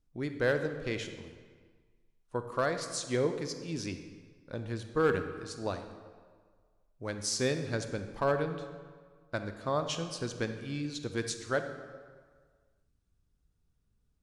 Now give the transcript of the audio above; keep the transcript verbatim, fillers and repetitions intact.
we bear them patiently. For Christ's yoke is easy, and his burden is light. When sin has been pardoned, and the conscience has been eased of its dread,